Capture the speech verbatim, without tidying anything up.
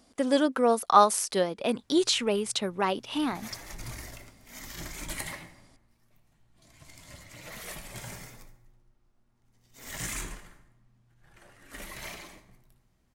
The little girls all stood, and each raised her right hand.